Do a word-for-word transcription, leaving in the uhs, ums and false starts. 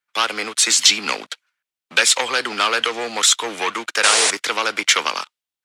pár minut si zdřímnout. Bez ohledu na ledovou mořskou vodu, která je vytrvale bičovala.